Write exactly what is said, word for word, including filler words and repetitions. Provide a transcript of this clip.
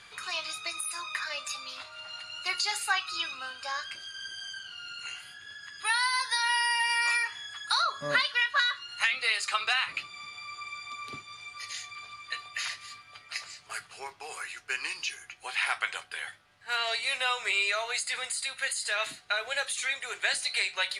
Claire has been so kind to me. They're just like you, Moonduck. Brother! Oh, oh. Hi, Grandpa! Hangday has come back. My poor boy, you've been injured. What happened up there? Oh, you know me, always doing stupid stuff. I went upstream to investigate like you